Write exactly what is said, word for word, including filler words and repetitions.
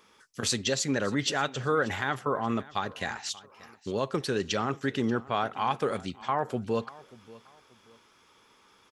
for suggesting that I reach out to her and have her on the podcast. Welcome to the John freaking Muir Pod, author of the powerful book,